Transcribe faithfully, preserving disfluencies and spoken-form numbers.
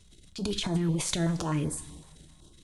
at each other with startled eyes.